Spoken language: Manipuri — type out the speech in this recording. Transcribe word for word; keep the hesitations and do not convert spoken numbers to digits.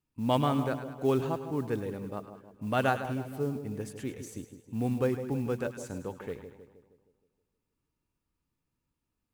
ꯃꯃꯥꯡꯗ ꯀꯣꯜꯍꯥꯄꯨꯔꯗ ꯂꯩꯔꯝꯕ ꯃꯔꯥꯊꯤ ꯐꯤꯜꯝ ꯏꯟꯗꯁꯇ꯭ꯔꯤ ꯑꯁꯤ ꯃꯨꯝꯕꯥꯏ ꯄꯨꯝꯕꯗ ꯁꯟꯗꯣꯛꯈ꯭ꯔꯦ꯫